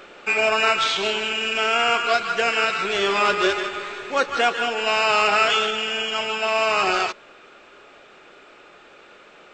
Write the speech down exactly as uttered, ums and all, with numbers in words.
نفس ما قدمت لغد واتقوا الله إن الله